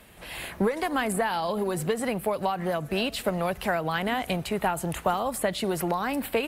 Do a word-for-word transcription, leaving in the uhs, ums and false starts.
Rinda Mizell, who was visiting Fort Lauderdale Beach from North Carolina in two thousand twelve, said she was lying faithfully